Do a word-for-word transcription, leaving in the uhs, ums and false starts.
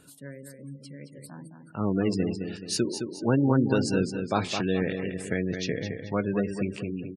interior design. Oh, amazing. So, so when one does a bachelor in furniture, what are they thinking